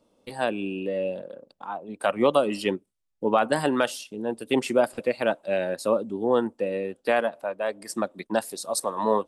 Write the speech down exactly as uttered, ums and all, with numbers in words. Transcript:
عليها ال- ع- كرياضة الجيم، وبعدها المشي، ان انت تمشي بقى فتحرق آه، سواء دهون ت- تعرق، فده جسمك بيتنفس اصلا عموما